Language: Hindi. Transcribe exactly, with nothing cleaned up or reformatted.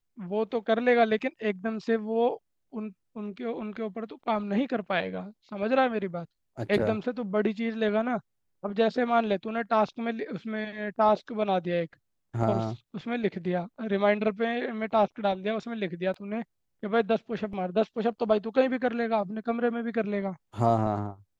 वो तो कर लेगा, लेकिन एकदम से वो उन उनके उनके ऊपर तो काम नहीं कर पाएगा। समझ रहा है मेरी बात? अच्छा। एकदम से तो बड़ी चीज लेगा ना। अब जैसे मान ले तूने टास्क में लि- उसमें टास्क बना दिया एक, और हाँ। उस, उसमें लिख दिया, रिमाइंडर पे में टास्क डाल दिया, उसमें लिख दिया तूने कि भाई दस पुशअप मार। दस पुशअप तो भाई तू कहीं भी कर लेगा, अपने कमरे में भी कर लेगा। हाँ हाँ हाँ।